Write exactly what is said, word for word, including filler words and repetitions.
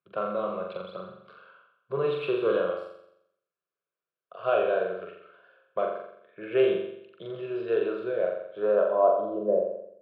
Bir tane daha anlatacağım sana. Buna hiçbir şey söyleyemezsin. Hayır hayır dur. Bak rain İngilizce yazıyor ya. R A I N.